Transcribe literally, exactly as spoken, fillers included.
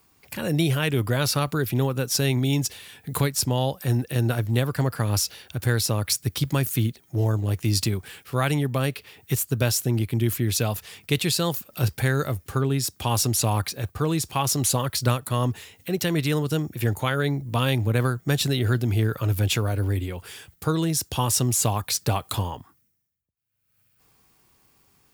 kind of knee-high to a grasshopper, if you know what that saying means, quite small, and, and I've never come across a pair of socks that keep my feet warm like these do. For riding your bike, it's the best thing you can do for yourself. Get yourself a pair of Pearlie's Possum Socks at pearlies possum socks dot com. Anytime you're dealing with them, if you're inquiring, buying, whatever, mention that you heard them here on Adventure Rider Radio. pearlies possum socks dot com.